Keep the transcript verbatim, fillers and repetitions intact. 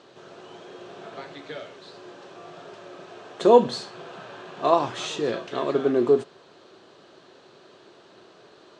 And back he goes. Tubbs! Oh shit, that would have been a good...